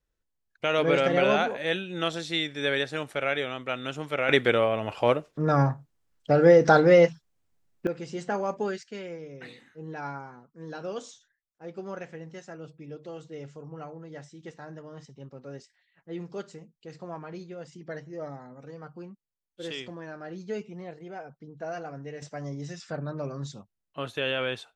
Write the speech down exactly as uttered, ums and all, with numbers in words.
Claro, Lo que pero en estaría verdad guapo, él no sé si debería ser un Ferrari o no. En plan, no es un Ferrari, pero a lo mejor. no, tal vez, tal vez. Lo que sí está guapo es que en la, en la dos hay como referencias a los pilotos de Fórmula Uno y así que estaban de moda en ese tiempo. Entonces, hay un coche que es como amarillo, así parecido a Rayo McQueen, pero es Sí. como en amarillo y tiene arriba pintada la bandera de España y ese es Fernando Alonso. Hostia, ya ves.